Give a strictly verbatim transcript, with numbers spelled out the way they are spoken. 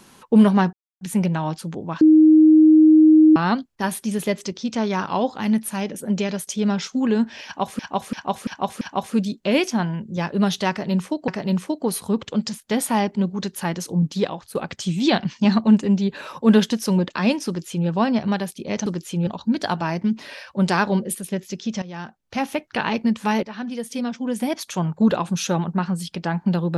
um nochmal ein bisschen genauer zu beobachten, war, dass dieses letzte Kita-Jahr auch eine Zeit ist, in der das Thema Schule auch für, auch für, auch für, auch für, auch für die Eltern ja immer stärker in den Fokus, in den Fokus rückt und es deshalb eine gute Zeit ist, um die auch zu aktivieren, ja, und in die Unterstützung mit einzubeziehen. Wir wollen ja immer, dass die Eltern beziehen und auch mitarbeiten und darum ist das letzte Kita-Jahr perfekt geeignet, weil da haben die das Thema Schule selbst schon gut auf dem Schirm und machen sich Gedanken darüber,